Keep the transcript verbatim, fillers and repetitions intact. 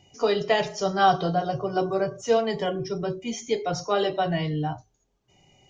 È il terzo nato dalla collaborazione tra Lucio Battisti e Pasquale Panella.